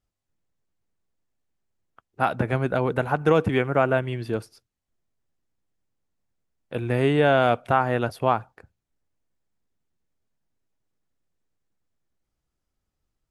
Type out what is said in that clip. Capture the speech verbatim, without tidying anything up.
لا ده جامد قوي، ده لحد دلوقتي بيعملوا عليها ميمز يا اسطى. اللي هي بتاع هي لسوعك.